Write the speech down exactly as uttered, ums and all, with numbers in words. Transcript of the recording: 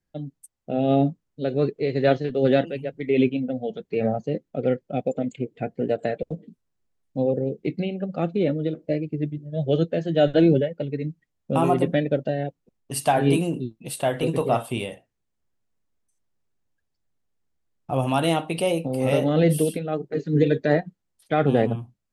हम अ, लगभग एक हजार से दो हजार रुपये की आपकी डेली की इनकम हो सकती है वहां से, अगर आपका काम ठीक ठाक चल जाता है तो। और इतनी इनकम काफी है, मुझे लगता है कि किसी बिजनेस में हो सकता है इससे ज्यादा भी हो जाए कल के दिन, हाँ मतलब डिपेंड करता है आप स्टार्टिंग स्टार्टिंग तो क्या। काफी है। अब हमारे यहाँ पे क्या एक है और मान लीजिए दो तीन लाख रुपए से मुझे लगता है स्टार्ट हो हम्म जाएगा। हम्म